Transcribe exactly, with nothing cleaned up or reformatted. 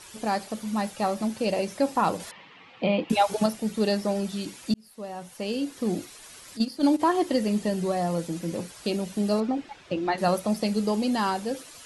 prática, por mais que elas não queiram. É isso que eu falo. É, em algumas culturas onde isso é aceito, isso não tá representando elas, entendeu? Porque no fundo elas não têm, mas elas estão sendo dominadas